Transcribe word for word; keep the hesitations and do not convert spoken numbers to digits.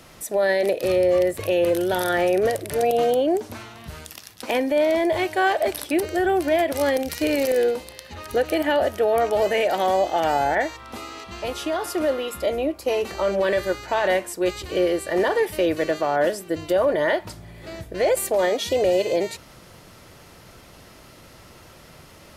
This one is a lime green. And then I got a cute little red one too. Look at how adorable they all are. And she also released a new take on one of her products, which is another favorite of ours, the donut. This one she made into